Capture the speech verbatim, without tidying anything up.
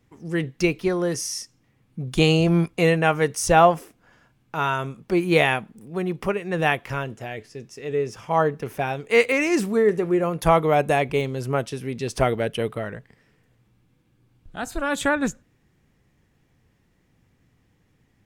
ridiculous game in and of itself. Um, but yeah, when you put it into that context, it's, it is hard to fathom. It, it is weird that we don't talk about that game as much as we just talk about Joe Carter. That's what I was trying to